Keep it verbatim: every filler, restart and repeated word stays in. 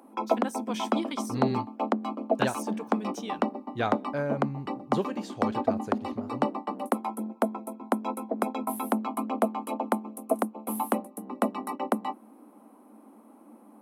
Ich finde das super schwierig, so mm, das ja. zu dokumentieren. Ja, ähm, so würde ich es heute tatsächlich machen.